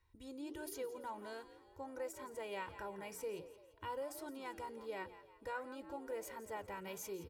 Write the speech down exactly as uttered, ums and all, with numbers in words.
बिनि दसे उनावनो कंग्रेस हान्जाया गावनायसै आरो सनिया गान्धीआ गावनि कंग्रेस हान्जा दानायसै।